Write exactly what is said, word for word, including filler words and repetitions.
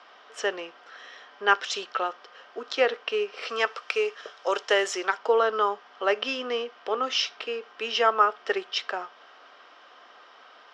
ceny. Například utěrky, chňapky, ortézy na koleno, legíny, ponožky, pyžama, trička.